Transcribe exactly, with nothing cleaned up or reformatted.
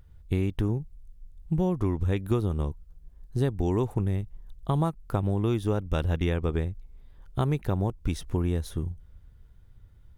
এইটো বৰ দুৰ্ভাগ্যজনক যে বৰষুণে আমাক কামলৈ যোৱাত বাধা দিয়াৰ বাবে আমি কামত পিছ পৰি আছোঁ।